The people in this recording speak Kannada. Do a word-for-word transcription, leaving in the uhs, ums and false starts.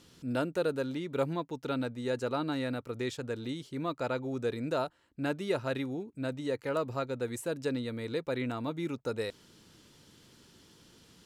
ನಂತರದಲ್ಲಿ ಬ್ರಹ್ಮಪುತ್ರ ನದಿಯ ಜಲಾನಯನ ಪ್ರದೇಶದಲ್ಲಿ ಹಿಮ ಕರಗುವುದರಿಂದ ನದಿಯ ಹರಿವು ನದಿಯ ಕೆಳಭಾಗದ ವಿಸರ್ಜನೆಯ ಮೇಲೆ ಪರಿಣಾಮ ಬೀರುತ್ತದೆ.